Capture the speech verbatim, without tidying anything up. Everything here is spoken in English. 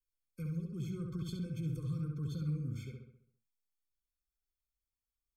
And what was your percentage of the one hundred percent ownership?